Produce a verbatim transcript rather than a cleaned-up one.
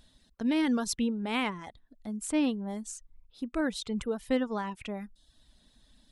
The man must be mad, and saying this, he burst into a fit of laughter.